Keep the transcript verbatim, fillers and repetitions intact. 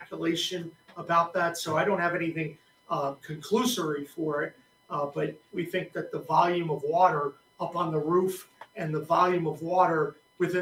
speculation about that, so I don't have anything uh, conclusory for it. Uh, but we think that the volume of water up on the roof and the volume of water